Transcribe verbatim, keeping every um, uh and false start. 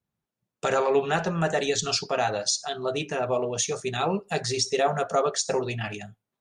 Per a l'alumnat amb matèries no superades en la dita avaluació final existirà una prova extraordinària.